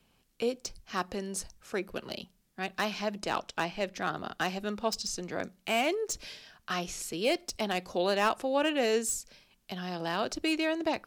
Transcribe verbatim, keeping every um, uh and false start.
It happens frequently, right? I have doubt, I have drama, I have imposter syndrome, and I see it and I call it out for what it is, and I allow it to be there in the background.